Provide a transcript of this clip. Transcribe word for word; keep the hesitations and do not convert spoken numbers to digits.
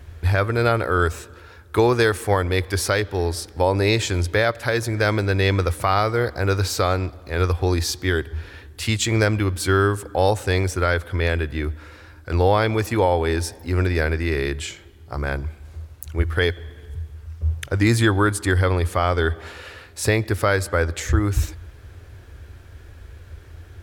heaven and on earth. Go therefore and make disciples of all nations, baptizing them in the name of the Father and of the Son and of the Holy Spirit, teaching them to observe all things that I have commanded you. And lo, I am with you always, even to the end of the age. Amen. We pray. Are these your words, dear Heavenly Father, sanctified by the truth